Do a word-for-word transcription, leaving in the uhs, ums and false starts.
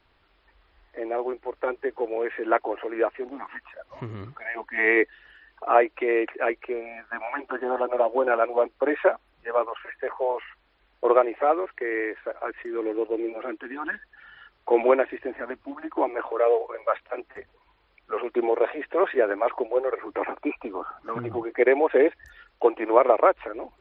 en algo importante como es la consolidación de una fecha, ¿no? Uh-huh. Creo que hay que hay que de momento llevar la enhorabuena a la nueva empresa. Lleva dos festejos organizados, que han sido los dos domingos anteriores, con buena asistencia de público, han mejorado en bastante los últimos registros y además con buenos resultados artísticos. Lo único que queremos es continuar la racha, ¿no?